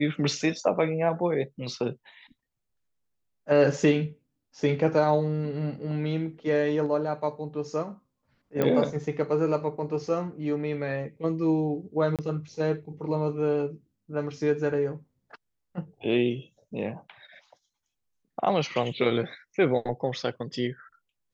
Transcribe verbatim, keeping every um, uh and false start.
e os Mercedes estavam a ganhar bué, não sei. Ah, sim, sim, que até há um, um, um meme que é ele olhar para a pontuação, ele está É, assim sem capaz de olhar para a pontuação, e o meme é quando o Hamilton percebe que o problema da, da Mercedes era ele. e, yeah. Ah, mas pronto, olha, foi bom conversar contigo.